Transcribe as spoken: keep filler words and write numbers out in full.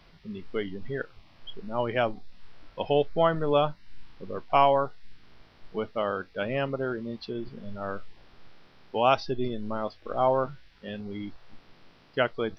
in the equation here. So now we have the whole formula with our power, with our diameter in inches, and our velocity in miles per hour, and we calculate